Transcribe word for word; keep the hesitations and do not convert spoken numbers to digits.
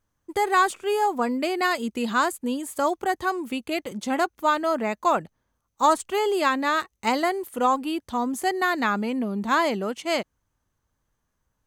આંતરરાષ્ટ્રીય વન ડેના ઇતિહાસની સૌપ્રથમ વિકેટ ઝડપવાનો રેકોર્ડ ઓસ્ટ્રેલિયાના એલન ફ્રોગી થોમ્પસનના નામે નોંધાયેલો છે.